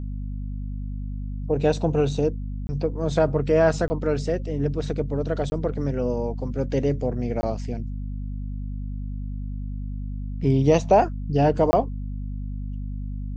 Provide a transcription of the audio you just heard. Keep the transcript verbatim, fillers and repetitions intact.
¿Por qué has comprado el set? Ento- O sea, ¿por qué has comprado el set? Y le he puesto que por otra ocasión porque me lo compró Tere por mi graduación. Y ya está, ya he acabado.